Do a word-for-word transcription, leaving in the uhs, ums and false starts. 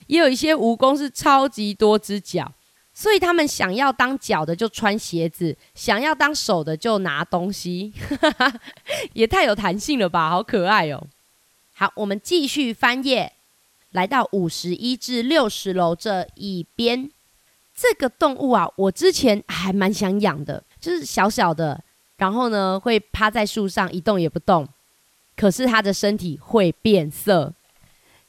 也有一些蜈蚣是超级多只脚，所以他们想要当脚的就穿鞋子，想要当手的就拿东西也太有弹性了吧，好可爱哦。好，我们继续翻页，来到五十一至六十楼这一边。这个动物啊，我之前还蛮想养的，就是小小的，然后呢会趴在树上一动也不动，可是它的身体会变色。